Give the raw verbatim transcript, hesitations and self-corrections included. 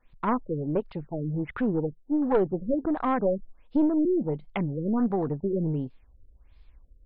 After electrifying his crew with a few words of hope and ardor, he maneuvered and ran on board of the enemy.